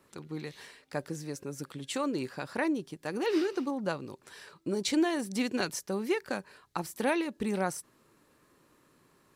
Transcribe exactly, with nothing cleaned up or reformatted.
Это были, как известно, заключенные, их охранники и так далее, но это было давно. Начиная с девятнадцатого века Австралия прирастала